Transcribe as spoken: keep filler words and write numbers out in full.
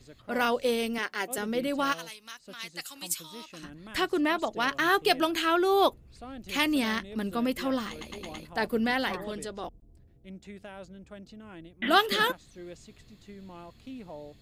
เราเองอ่ะอาจจะไม่ได้ว่าอะไรมากมายแต่เขาไม่ชอบถ้าคุณแม่บอกว่าอ้าวเก็บรองเท้าลูกแค่เนี้ยมันก็ไม่เท่าไหร่แต่คุณแม่หลายคนจะบอกรองเท้า